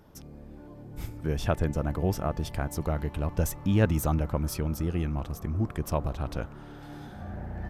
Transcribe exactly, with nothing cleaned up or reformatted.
Wirch hatte in seiner Großartigkeit sogar geglaubt, dass er die Sonderkommission Serienmord aus dem Hut gezaubert hatte.